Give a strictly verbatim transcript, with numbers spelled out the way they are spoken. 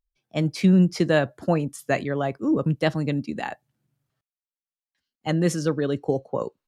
and tune to the points that you're like, ooh, I'm definitely going to do that. And this is a really cool quote.